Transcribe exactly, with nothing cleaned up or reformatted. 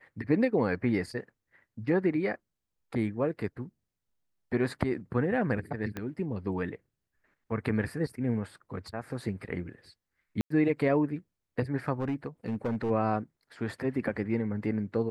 Depende cómo me pilles, ¿eh? Yo diría que igual que tú, pero es que poner a Mercedes de último duele, porque Mercedes tiene unos cochazos increíbles. Y yo diría que Audi es mi favorito en cuanto a su estética que tiene, mantienen todo.